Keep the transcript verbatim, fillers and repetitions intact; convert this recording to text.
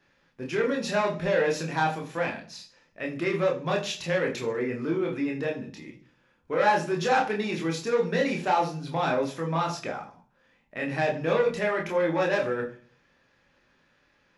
The Germans held Paris and half of France, and gave up much territory in lieu of the indemnity, whereas the Japanese were still many thousands of miles from Moscow, and had no territory whatever